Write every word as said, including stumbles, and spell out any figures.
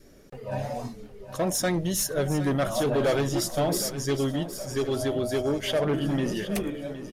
trente-cinq BIS avenue des Martyrs de la Résistance, zéro huit, zéro zéro zéro Charleville-Mézières